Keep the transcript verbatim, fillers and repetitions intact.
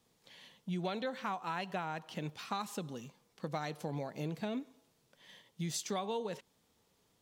You wonder how I, God, can possibly provide for more income. You struggle with